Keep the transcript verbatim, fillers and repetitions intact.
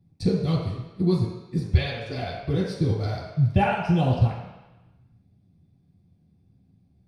Tim Duncan. It wasn't as bad as that, but it's still bad. That's an all-time.